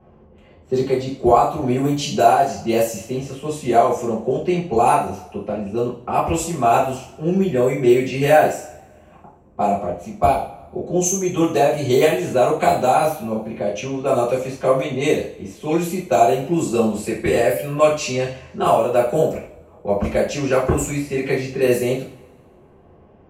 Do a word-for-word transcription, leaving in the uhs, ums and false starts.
Cerca de quatro mil entidades de assistência social foram contempladas, totalizando aproximados um milhão e meio de reais. Para participar, o consumidor deve realizar o cadastro no aplicativo da Nota Fiscal Mineira e solicitar a inclusão do C P F no Notinha na hora da compra. O aplicativo já possui cerca de trezentos